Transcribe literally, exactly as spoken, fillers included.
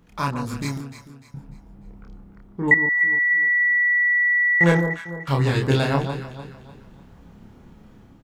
อ่านหนังสือนั้นเขาใหญ่ไปแล้ว